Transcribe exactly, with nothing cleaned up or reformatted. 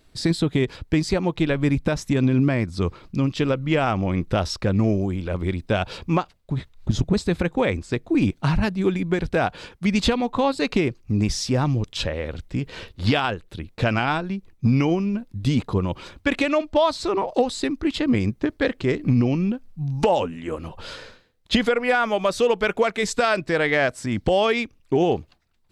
Nel senso che pensiamo che la verità stia nel mezzo, non ce l'abbiamo in tasca noi la verità, ma qui, su queste frequenze, qui a Radio Libertà, vi diciamo cose che, ne siamo certi, gli altri canali non dicono, perché non possono o semplicemente perché non vogliono. Ci fermiamo, ma solo per qualche istante, ragazzi, poi... oh.